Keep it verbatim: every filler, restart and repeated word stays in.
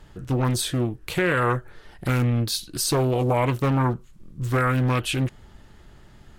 the ones who care, and so a lot of them are very much in